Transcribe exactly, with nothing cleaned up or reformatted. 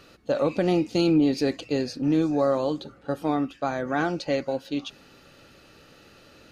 The opening theme music is "New World", performed by Round Table feat.